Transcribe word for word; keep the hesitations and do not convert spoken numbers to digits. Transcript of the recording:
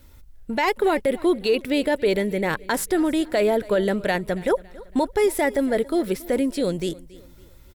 బ్యాక్వాటర్కు గేట్వేగా పేరొందిన అష్టముడి కయాల్ కొల్లం ప్రాంతంలో ముప్పై శాతం వరకు విస్తరించి ఉంది.